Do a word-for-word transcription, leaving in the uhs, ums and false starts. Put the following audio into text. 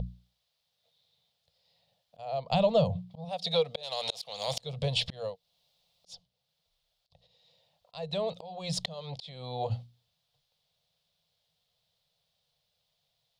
Um, I don't know. We'll have to go to Ben on this one. Let's go to Ben Shapiro. I don't always come to